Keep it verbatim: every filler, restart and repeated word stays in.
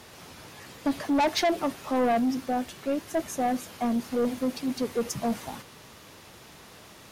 The collection of poems brought great success and celebrity to its author.